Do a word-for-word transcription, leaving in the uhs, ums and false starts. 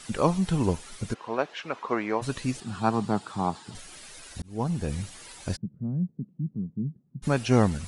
and often to look at the collection of curiosities in Heidelberg Castle. And one day I surprised the keeper of it with my German,